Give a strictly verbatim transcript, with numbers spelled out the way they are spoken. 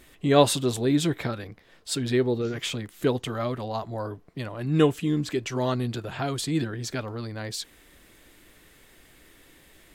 He also does laser cutting, so he's able to actually filter out a lot more, you know, and no fumes get drawn into the house either. He's got a really nice...